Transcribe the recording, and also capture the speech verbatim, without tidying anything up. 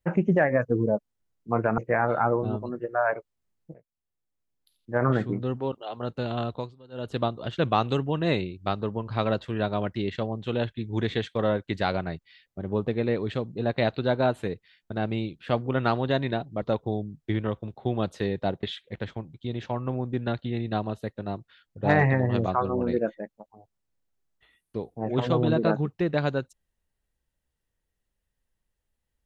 আর কি কি জায়গা আছে ঘোরার? আমার জানা আছে আর আর অন্য আম, কোনো জেলা এরকম জানো নাকি? সুন্দরবন আমরা তো আহ, কক্সবাজার আছে, বান্দ- আসলে বান্দরবনে বান্দরবন, খাগড়াছড়ি, রাঙামাটি এসব অঞ্চলে আর কি ঘুরে শেষ করার আর কি জায়গা নাই। মানে বলতে গেলে ওইসব এলাকায় এত জায়গা আছে, মানে আমি সবগুলো নামও জানি না, বাট তাও খুব বিভিন্ন রকম খুম আছে, তার বেশ একটা স্বর্ণ- কি জানি স্বর্ণ মন্দির না কি জানি নাম আছে একটা নাম, ওটা হ্যাঁ তো হ্যাঁ মনে হয় হ্যাঁ, স্বর্ণ বান্দরবনে। মন্দির আছে একটা, হ্যাঁ। তো হ্যাঁ, স্বর্ণ ওইসব মন্দির এলাকা আছে। ঘুরতে দেখা যাচ্ছে